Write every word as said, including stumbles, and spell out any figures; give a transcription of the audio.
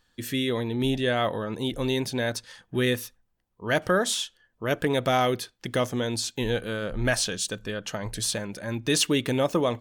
T V or in the media or on the, on the internet with rappers rapping about the government's uh, uh, message that they are trying to send. And this week, another one